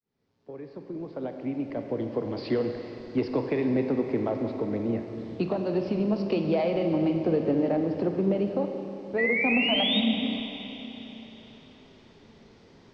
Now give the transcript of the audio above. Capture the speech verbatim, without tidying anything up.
Por eso fuimos a la clínica por información y escoger el método que más nos convenía. Y cuando decidimos que ya era el momento de tener a nuestro primer hijo, regresamos a la clínica.